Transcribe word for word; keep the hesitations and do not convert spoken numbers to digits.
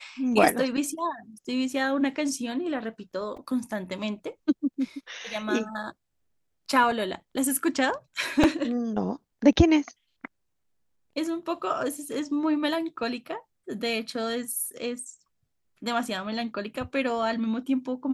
Y Bueno, estoy viciada, estoy viciada a una canción y la repito constantemente. Se llama y Chao Lola. ¿La has escuchado? no. ¿De quién es? Es un poco, es, es muy melancólica. De hecho, es, es demasiado melancólica, pero al mismo tiempo como